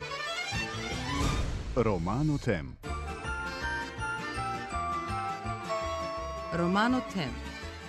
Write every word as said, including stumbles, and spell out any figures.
Romano Temp. Romano Temp.